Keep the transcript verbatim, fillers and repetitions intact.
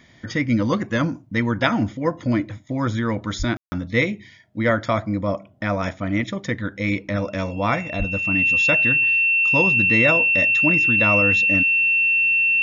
Taking a look at them, they were down four point four zero percent on the day. We are talking about Ally Financial, ticker A L L Y, out of the financial sector. Closed the day out at twenty-three dollars and